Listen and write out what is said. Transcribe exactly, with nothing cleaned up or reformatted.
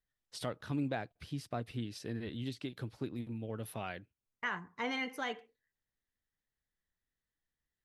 start coming back piece by piece, and it, you just get completely mortified. Yeah. And then it's like,